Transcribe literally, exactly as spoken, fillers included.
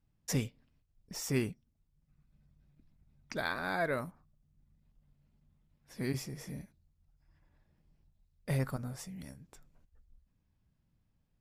Sí, sí, claro. Sí, sí, sí. El conocimiento.